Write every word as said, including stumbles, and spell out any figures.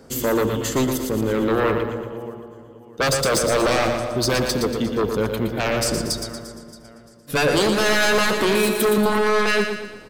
followed truth from their Lord. Thus does Allah present to the people their comparisons. فَإِذَا لَقِيتُمُ